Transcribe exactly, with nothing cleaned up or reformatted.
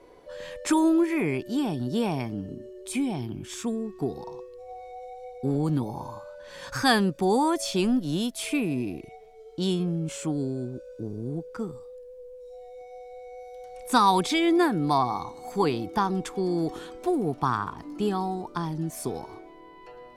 终日晏晏倦蔬果。吾挪恨薄情一去，因书无个。早知嫩么悔当初，不把雕鞍锁。